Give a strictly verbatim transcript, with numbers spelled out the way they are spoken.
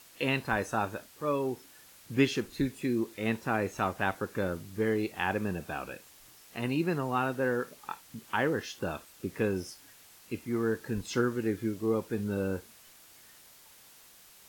anti-South, pro-Bishop Tutu, anti-South Africa, very adamant about it. And even a lot of their Irish stuff, because if you were a conservative who grew up in the